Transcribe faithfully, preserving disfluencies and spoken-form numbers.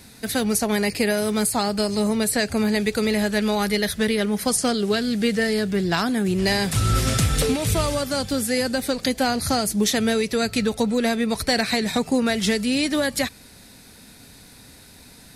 فمستمعينا الكرام أسعد الله مساكم، أهلا بكم إلى هذا الموعد الإخباري المفصل، والبداية بالعناوين. مفاوضات الزيادة في القطاع الخاص، بوشماوي تؤكد قبولها بمقترح الحكومة الجديد، واتحاد